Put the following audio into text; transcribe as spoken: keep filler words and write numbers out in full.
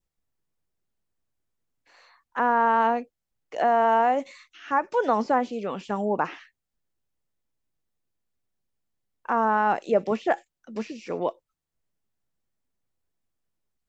啊呃，还不能算是一种生物吧？啊、也不是，不是植物。